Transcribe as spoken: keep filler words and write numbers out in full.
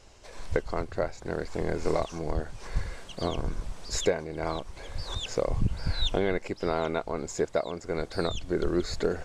the contrast and everything is a lot more um, standing out. So I'm going to keep an eye on that one and see if that one's going to turn out to be the rooster.